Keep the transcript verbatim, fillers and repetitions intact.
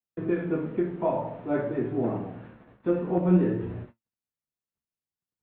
If the gift box like this one, just open it.